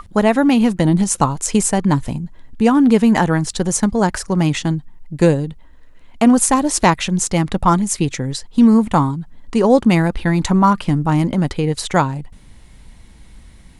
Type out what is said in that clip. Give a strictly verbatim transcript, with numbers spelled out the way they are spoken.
Whatever may have been in his thoughts, he said nothing, beyond giving utterance to the simple exclamation, "Good." And with satisfaction stamped upon his features, he moved on, the old mare appearing to mock him by an imitative stride.